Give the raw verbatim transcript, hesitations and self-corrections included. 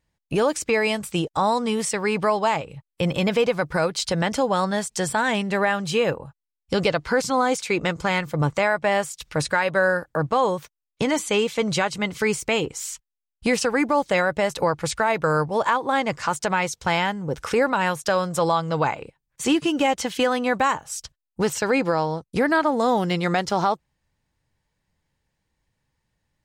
You'll experience the all-new Cerebral Way, an innovative approach to mental wellness designed around you. You'll get a personalized treatment plan from a therapist, prescriber, or both in a safe and judgment-free space. Your Cerebral therapist or prescriber will outline a customized plan with clear milestones along the way, so you can get to feeling your best. With Cerebral, you're not alone in your mental health.